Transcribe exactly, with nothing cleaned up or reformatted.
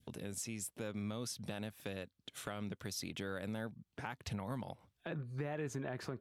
and sees the most benefit from the procedure, and they're back to normal. Uh, that is an excellent